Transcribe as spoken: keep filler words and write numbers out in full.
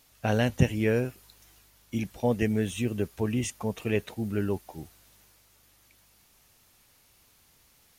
À l'intérieur, il prend des mesures de police contre les troubles locaux.